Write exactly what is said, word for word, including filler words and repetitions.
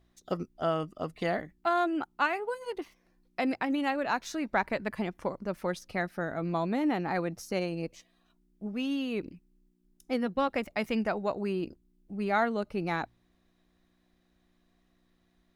of of, of care? Um, I would, I, I mean, I would actually bracket the kind of for, the forced care for a moment, and I would say we, in the book, I, th- I think that what we we are looking at